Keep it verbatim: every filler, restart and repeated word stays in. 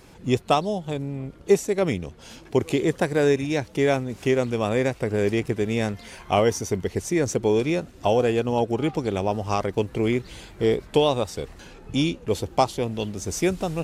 Y estamos en ese camino, porque estas graderías que eran, que eran de madera, estas graderías que tenían, a veces se envejecían, se podrían, ahora ya no va a ocurrir porque las vamos a reconstruir eh, todas de acero. Y los espacios en donde se sientan